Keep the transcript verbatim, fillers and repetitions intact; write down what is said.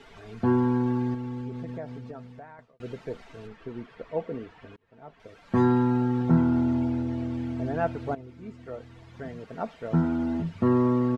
The pick has to jump back over the fifth string to reach the opening string with an upstroke. And then after playing the E string with an upstroke,